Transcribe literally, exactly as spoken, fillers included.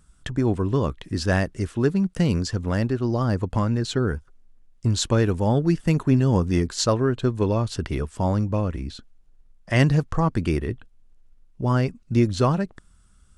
to be overlooked is that if living things have landed alive upon this earth, in spite of all we think we know of the accelerative velocity of falling bodies, and have propagated, why, the exotic